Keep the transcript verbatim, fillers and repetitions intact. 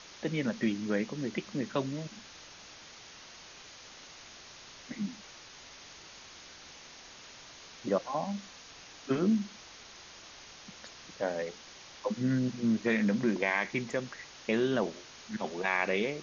Tất nhiên là tùy người, có người thích có người không nhé. Gió, ướm, trời, cũng chơi nấm đùi gà kim châm, cái lẩu lẩu gà đấy ấy,